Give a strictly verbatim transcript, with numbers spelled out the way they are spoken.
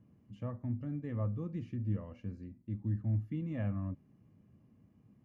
Già comprendeva dodici diocesi, i cui confini erano